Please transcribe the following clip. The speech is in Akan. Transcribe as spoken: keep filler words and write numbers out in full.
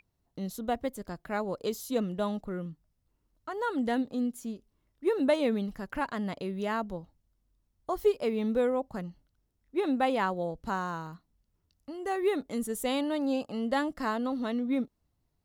nsu bɛpete kakra wɔ esuam dɔnkorom. Ɔnam dam nti, wim bɛyɛ win kakra ana ewia abɔ. Ofi ewimbe rokwan, wim bɛyɛ awɔ paa. Nda wim nsesɛn no nye ndanka no hwan wim